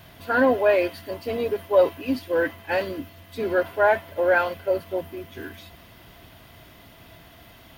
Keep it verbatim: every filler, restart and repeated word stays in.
Tidal waves continue to flow eastward and to refract around coastal features.